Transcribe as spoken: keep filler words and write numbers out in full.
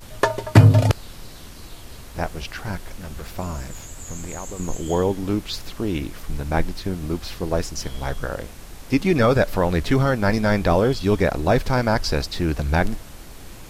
That was track number five from the album World Loops three from the Magnatune Loops for Licensing library. Did you know that for only two hundred ninety-nine dollars you'll get lifetime access to the Magnatune